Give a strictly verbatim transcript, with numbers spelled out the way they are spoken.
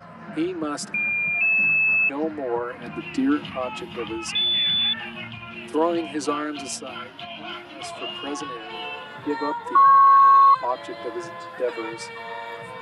He must no more at the dear object of his throwing his arms aside, as for present end, give up the object of his endeavors,